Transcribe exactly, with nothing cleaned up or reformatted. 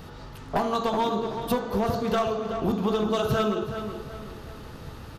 অন্যতম চক্ষু হসপিটাল উদ্বোধন করেছেন